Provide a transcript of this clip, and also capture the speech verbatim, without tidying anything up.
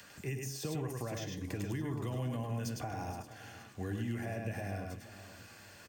It's so refreshing because we were going on this path where you had to have